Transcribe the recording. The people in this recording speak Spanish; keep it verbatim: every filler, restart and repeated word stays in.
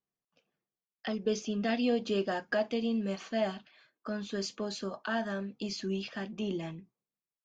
Al vecindario llega Katherine Mather con su esposo Adam y su hija Dylan.